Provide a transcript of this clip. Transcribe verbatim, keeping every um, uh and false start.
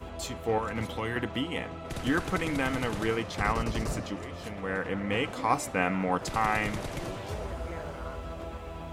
to, for an employer to be in. You're putting them in a really challenging situation where it may cost them more time,